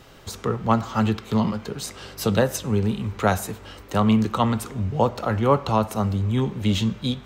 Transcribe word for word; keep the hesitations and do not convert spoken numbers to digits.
per one hundred kilometers. So that's really impressive. Tell me in the comments what are your thoughts on the new Vision E